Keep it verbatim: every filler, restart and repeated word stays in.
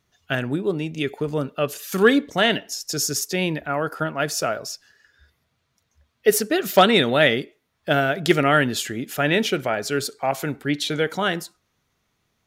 And we will need the equivalent of three planets to sustain our current lifestyles. It's a bit funny in a way, uh, given our industry. Financial advisors often preach to their clients,